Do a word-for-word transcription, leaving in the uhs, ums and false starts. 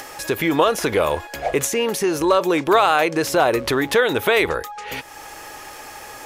Just a few months ago, it seems his lovely bride decided to return the favor.